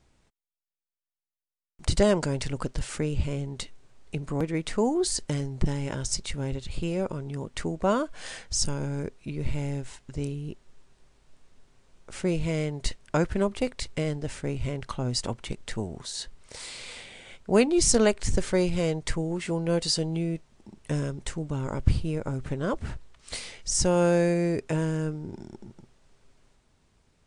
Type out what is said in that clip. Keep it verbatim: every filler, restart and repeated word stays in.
Today I'm going to look at the freehand embroidery tools, and they are situated here on your toolbar. So you have the freehand open object and the freehand closed object tools. When you select the freehand tools, you'll notice a new um, toolbar up here open up. So um,